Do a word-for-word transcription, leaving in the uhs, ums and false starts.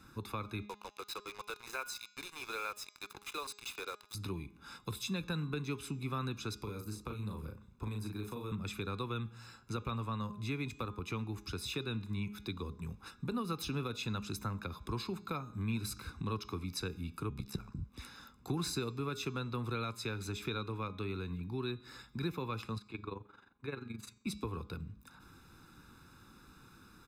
otwartej po kompleksowej modernizacji linii w relacji Gryfów Śląski Świeradów-Zdrój. Odcinek ten będzie obsługiwany przez pojazdy spalinowe. Pomiędzy Gryfowem a Świeradowem zaplanowano dziewięć par pociągów przez siedem dni w tygodniu. Będą zatrzymywać się na przystankach Proszówka, Mirsk, Mroczkowice i Kropica. Kursy odbywać się będą w relacjach ze Świeradowa do Jeleniej Góry, Gryfowa Śląskiego, Gerlitz i z powrotem.